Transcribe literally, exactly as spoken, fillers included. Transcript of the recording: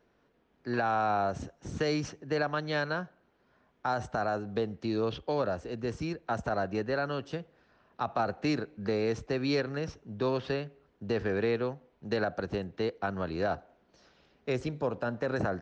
las seis de la mañana hasta las veintidós horas, es decir, hasta las diez de la noche, a partir de este viernes doce de febrero de la presente anualidad. Es importante resaltar